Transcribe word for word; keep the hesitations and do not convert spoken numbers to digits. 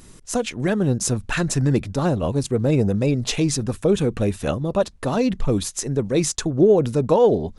Such remnants of pantomimic dialogue as remain in the main chase of the photoplay film are but guideposts in the race toward the goal.